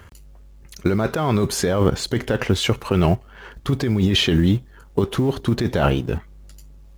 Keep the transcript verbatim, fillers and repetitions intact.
Le matin on observe, spectacle surprenant, tout est mouillé chez lui, autour tout est aride.